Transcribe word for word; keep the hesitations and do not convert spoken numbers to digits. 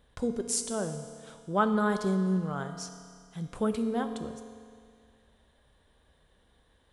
Pulpit Stone, one night ere moonrise, and pointing them out to us.